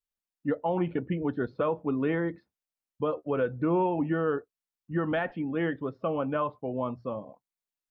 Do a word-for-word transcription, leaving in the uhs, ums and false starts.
you're only competing with yourself with lyrics, but with a duel, you're you're matching lyrics with someone else for one song.